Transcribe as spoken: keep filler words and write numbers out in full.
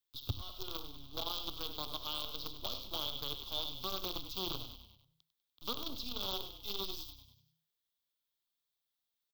popular wine grape on the island is a white wine grape called Vermentino. Vermentino is